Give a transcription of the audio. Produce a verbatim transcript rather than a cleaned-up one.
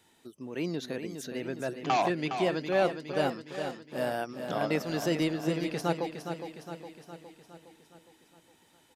Mourinho ska ringa, så det är väl väldigt ja. mycket, mycket eventuellt på den. Men det är som du säger, det är mycket snack och snack och snack och snack och snack.